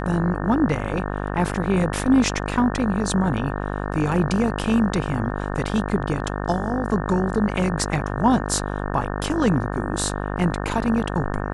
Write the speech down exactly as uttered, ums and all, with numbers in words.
Then one day, after he had finished counting his money, the idea came to him that he could get all the golden eggs at once by killing the goose and cutting it open.